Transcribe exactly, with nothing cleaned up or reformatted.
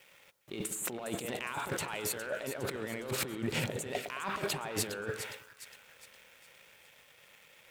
It's like an appetizer, and okay, we're gonna go food. As an appetizer,